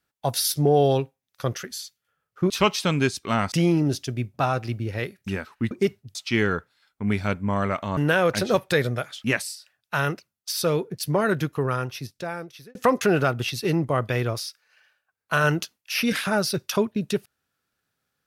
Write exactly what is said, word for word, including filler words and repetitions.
of small countries who touched on this last deems to be badly behaved. Yeah, we it last year when we had Marla on. Now it's an she, update on that. Yes, and so it's Marla Dookeran. She's down. She's from Trinidad, but she's in Barbados, and she has a totally different